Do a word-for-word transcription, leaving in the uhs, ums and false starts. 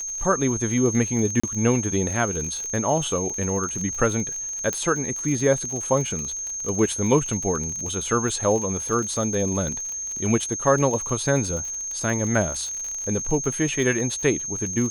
partly with the view of making the Duke known to the inhabitants, and also in order to be present at certain ecclesiastical functions, of which the most important was a service held on the third Sunday in Lent, in which the Cardinal of Cosenza sang a Mass, and the Pope officiated in state with the Duke